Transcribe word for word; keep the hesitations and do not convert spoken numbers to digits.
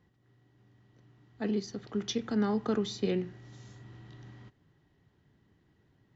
алиса включи канал карусель